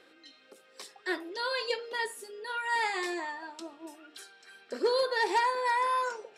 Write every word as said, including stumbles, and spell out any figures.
I know you're messing around, but who the hell else